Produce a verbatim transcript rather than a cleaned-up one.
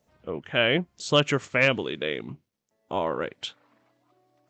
Okay. Select your family name. All right.